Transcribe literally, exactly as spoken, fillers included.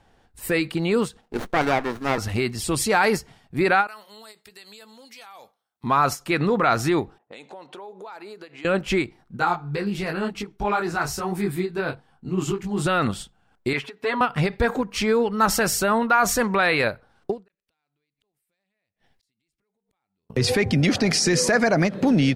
Fake news, espalhadas nas redes sociais, viraram uma epidemia mundial, mas que no Brasil encontrou guarida diante da beligerante polarização vivida nos últimos anos. Este tema repercutiu na sessão da Assembleia. Esse fake news tem que ser severamente punido.